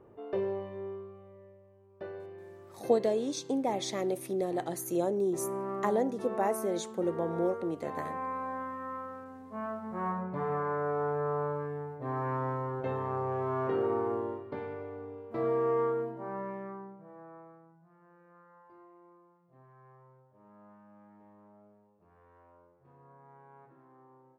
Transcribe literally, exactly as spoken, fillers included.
خداییش این در شأن فینال آسیا نیست. الان دیگه باید زرش پلو با مرغ میدادن.